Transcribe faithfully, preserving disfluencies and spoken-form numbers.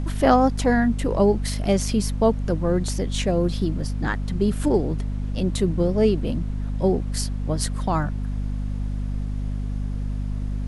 The fellow turned to Oakes as he spoke the words that showed he was not to be fooled into believing Oakes was Clark.